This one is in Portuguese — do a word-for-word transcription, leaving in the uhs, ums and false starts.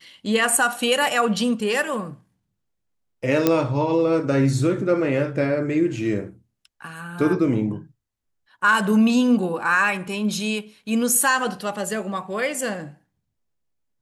E essa feira é o dia inteiro? Ela rola das oito da manhã até meio-dia, todo Ah, domingo. ah, domingo. Ah, entendi. E no sábado tu vai fazer alguma coisa?